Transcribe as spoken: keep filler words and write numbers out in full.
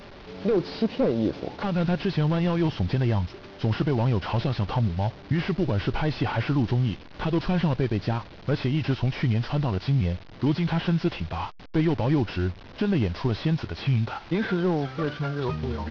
六七片衣服。看看他之前弯腰又耸肩的样子，总是被网友嘲笑像汤姆猫。于是不管是拍戏还是录综艺，他都穿上了贝贝家，而且一直从去年穿到了今年。如今他身姿挺拔，背又薄又直，真的演出了仙子的轻盈感。平时就会穿这个裤腰，